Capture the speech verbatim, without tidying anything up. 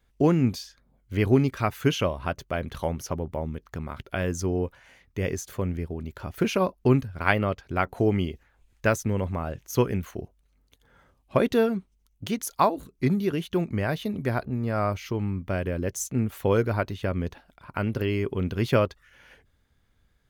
Und Veronika Fischer hat beim Traumzauberbaum mitgemacht. Also der ist von Veronika Fischer und Reinhard Lacomi. Das nur nochmal zur Info. Heute geht's auch in die Richtung Märchen. Wir hatten ja schon bei der letzten Folge, hatte ich ja mit André und Richard